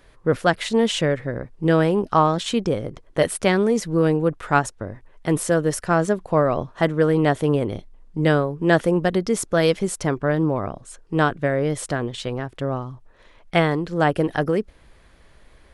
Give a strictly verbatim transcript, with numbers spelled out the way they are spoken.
Reflection assured her, knowing all she did, that Stanley's wooing would prosper, and so this cause of quarrel had really nothing in it. No, nothing but a display of his temper and morals, not very astonishing after all. And, like an ugly